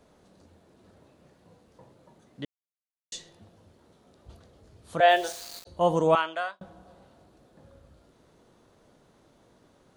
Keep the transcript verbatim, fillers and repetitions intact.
Friends of Rwanda,